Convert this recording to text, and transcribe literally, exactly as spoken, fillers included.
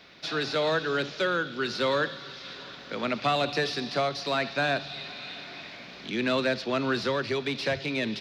resort or a third resort. But when a politician talks like that, you know that's one resort he'll be checking into.